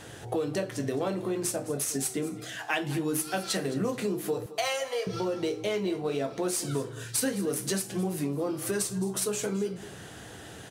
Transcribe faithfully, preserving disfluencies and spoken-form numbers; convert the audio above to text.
contact the OneCoin support system, and he was actually looking for anybody anywhere possible. So he was just moving on Facebook, social media.